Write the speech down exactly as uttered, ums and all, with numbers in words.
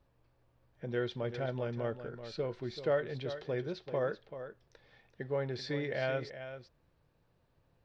And there's my there's timeline my marker. marker. So if we so start if we and just play, and just play this, part, this part, you're going to see as